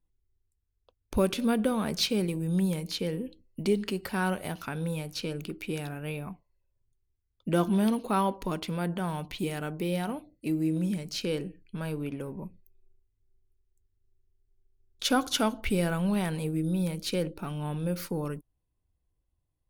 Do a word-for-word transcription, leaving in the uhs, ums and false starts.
Poti madongo acel i wi mia acel ditgi kato eka mia acel ki pyera aryo. Dok meno kwako poti madongo pyera abiro i wi mia acel ma i wi lobo. Cok cok pyera angwen i wi mia acel pa ngom me pur.